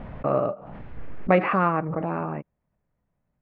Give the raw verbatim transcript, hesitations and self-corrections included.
เอ่อใบทานก็ได้